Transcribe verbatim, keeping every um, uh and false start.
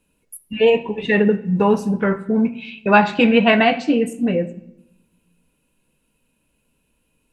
seco, o cheiro do doce do perfume. Eu acho que me remete a isso mesmo.